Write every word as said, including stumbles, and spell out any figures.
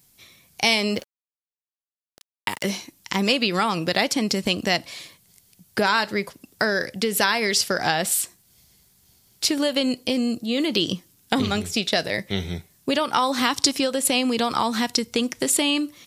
And I may be wrong, but I tend to think that God rec- or desires for us to live in, in unity amongst mm-hmm. each other. Mm-hmm. We don't all have to feel the same. We don't all have to think the same.